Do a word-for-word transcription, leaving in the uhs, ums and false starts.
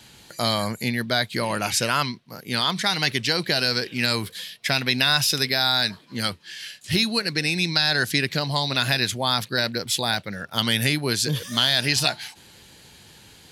um, in your backyard. I said, I'm, you know, I'm trying to make a joke out of it, you know, trying to be nice to the guy. And, you know, he wouldn't have been any madder if he'd have come home and I had his wife grabbed up slapping her. I mean, he was mad. He's like,